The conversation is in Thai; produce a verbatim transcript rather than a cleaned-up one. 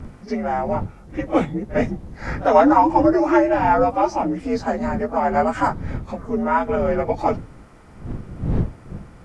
จริงแล้วว่าพี่เปิดไม่เป็นแต่ว่าน้องเขามาดูให้แล้วแล้วก็สอนวิธีใช้งานเรียบร้อยแล้วล่ะค่ะขอบคุณมากเลยแล้วก็ขอ